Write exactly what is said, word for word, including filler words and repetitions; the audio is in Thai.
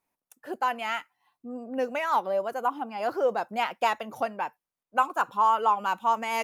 คือตอนเนี้ย อืม นึกไม่ออกเลยว่าจะต้องทำไง ก็คือแบบเนี่ย แกเป็นคนแบบ นอกจากพ่อ รองมาพ่อแม่